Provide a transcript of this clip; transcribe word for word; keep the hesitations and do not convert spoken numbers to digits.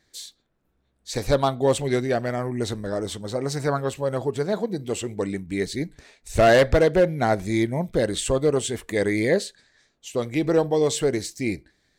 σε θέμα κόσμου, διότι για μένα όλες είναι μεγάλες ομάδες, αλλά σε θέμα κόσμου δεν έχουν, δεν έχουν την τόσο πολύ πίεση, θα έπρεπε να δίνουν περισσότερες ευκαιρίες στον Κύπριο ποδοσφαιριστή.